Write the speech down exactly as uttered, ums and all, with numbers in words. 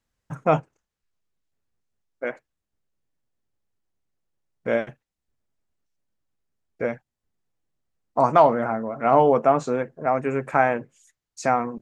对对对。哦，那我没看过。然后我当时，然后就是看像